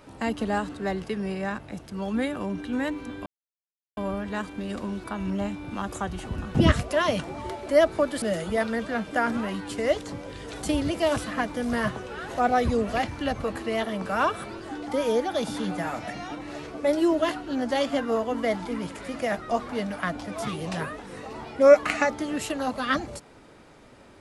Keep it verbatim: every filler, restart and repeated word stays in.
Jeg har lært veldig mye etter mor min og onkelen min, og lært mye om gamle mattradisjoner. Bjerkreim, der produserer vi mye, blant annet mye kjøtt. Tidligere så hadde vi, var det jordeple på hver en gard. Det er det ikke i dag. Men jordeplene de har vært veldig viktige opp gjennom alle tidene. Nå hadde du ikke noe annet.